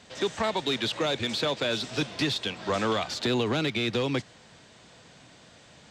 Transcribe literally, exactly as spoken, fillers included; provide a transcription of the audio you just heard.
He'll probably describe himself as the distant runner-up. Still a renegade, though.